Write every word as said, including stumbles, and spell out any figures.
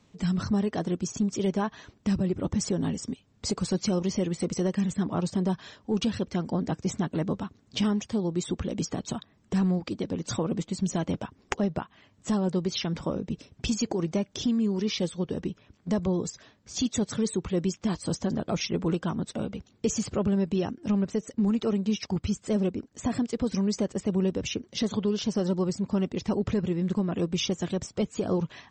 დამხმარე კადრების სიმწირე და დაბალი პროფესიონალიზმი, ფსიქოსოციალური სერვისებისა და გარესამყაროსთან და ოჯახებთან კონტაქტის ნაკლებობა, ჯანმრთელობის უფლების დაცვა, დამოუკიდებელი ცხოვრებისთვის მზადება, ყვება, ძალადობის შემთხვევები, ფიზიკური და ქიმიური შეზღუდვები და ბოლოს სიცოცხლის უფლების დაცვასთან დაკავშირებული გამოწვევები. ეს ის პრობლემებია, რომლებსაც მონიტორინგის ჯგუფის წევრები სახელმწიფო ზრუნვის დაწესებულებებში შეზღუდული შესაძლებლობის მქონე პირთა უფლებრივი მდგომარეობის შესახებ სპეციალურ